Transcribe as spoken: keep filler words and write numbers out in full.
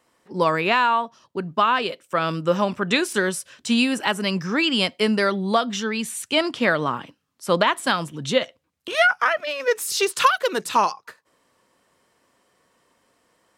L'Oreal would buy it from the home producers to use as an ingredient in their luxury skincare line. So that sounds legit. Yeah, I mean, it's she's talking the talk.